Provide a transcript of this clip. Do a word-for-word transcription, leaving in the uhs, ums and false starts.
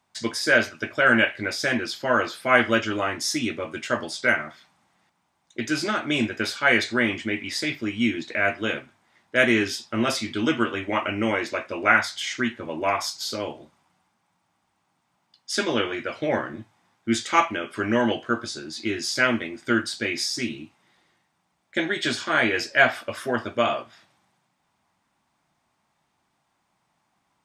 This book says that the clarinet can ascend as far as five ledger line C above the treble staff. It does not mean that this highest range may be safely used ad lib, that is, unless you deliberately want a noise like the last shriek of a lost soul. Similarly, the horn, whose top note for normal purposes is sounding third space C, can reach as high as F a fourth above.